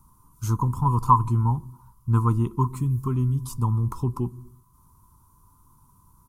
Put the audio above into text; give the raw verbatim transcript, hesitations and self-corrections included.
Je comprends votre argument, ne voyez aucune polémique dans mon propos.